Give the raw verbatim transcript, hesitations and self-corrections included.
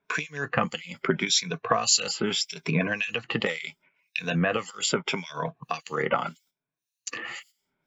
premier company producing the processors that the internet of today and the metaverse of tomorrow operate on.